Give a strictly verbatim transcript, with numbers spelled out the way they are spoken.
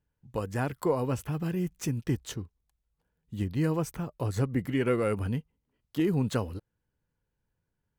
बजारको अवस्थाबारे चिन्तित छु। यदि अवस्था अझ बिग्रिएर गयो भने के हुन्छ होला?